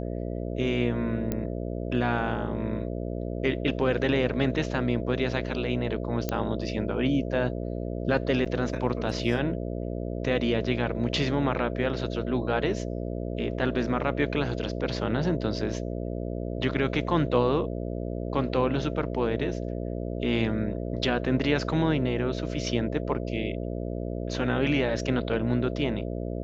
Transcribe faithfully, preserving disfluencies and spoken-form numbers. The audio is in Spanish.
Em, la, el, el poder de leer mentes también podría sacarle dinero, como estábamos diciendo ahorita. La teletransportación te haría llegar muchísimo más rápido a los otros lugares, eh, tal vez más rápido que las otras personas. Entonces, yo creo que con todo, con todos los superpoderes, em, ya tendrías como dinero suficiente porque son habilidades que no todo el mundo tiene.